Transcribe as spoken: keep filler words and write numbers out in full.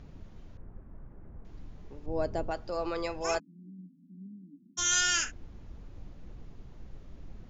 Вот, а потом у него...